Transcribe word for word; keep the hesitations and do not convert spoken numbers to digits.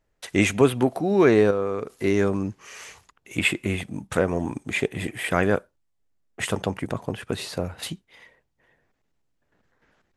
Et je bosse beaucoup et, euh, et, euh, et, j'ai- et enfin, bon, je je- je suis arrivé à... Je t'entends plus par contre, je sais pas si ça... Si?